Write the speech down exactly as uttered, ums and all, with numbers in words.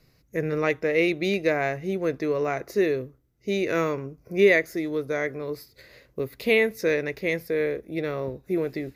And then like the A B guy, he went through a lot too. He um he actually was diagnosed with cancer, and the cancer, you know, he went through